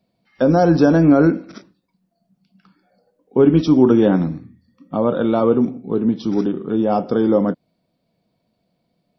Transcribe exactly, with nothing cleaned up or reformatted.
എന്നാൽ ജനങ്ങൾ ഒരുമിച്ചു കൂടുകയാണ്. അവർ എല്ലാവരും ഒരുമിച്ചുകൂടി ഒരു യാത്രയിലോ